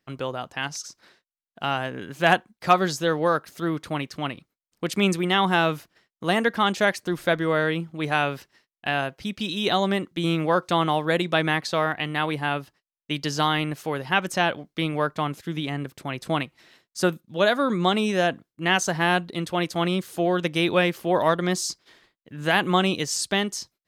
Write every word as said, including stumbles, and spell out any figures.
on build-out tasks. Uh, that covers their work through twenty twenty, which means we now have lander contracts through February. We have a P P E element being worked on already by Maxar, and now we have the design for the habitat being worked on through the end of twenty twenty. So whatever money that NASA had in twenty twenty for the Gateway, for Artemis, that money is spent.